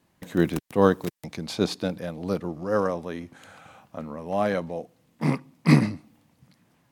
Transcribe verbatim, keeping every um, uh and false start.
accurate, historically inconsistent, and literarily unreliable.